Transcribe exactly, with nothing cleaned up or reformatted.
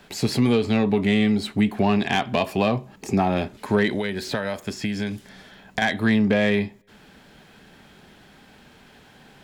So some of those notable games, week one at Buffalo. It's not a great way to start off the season. At Green Bay.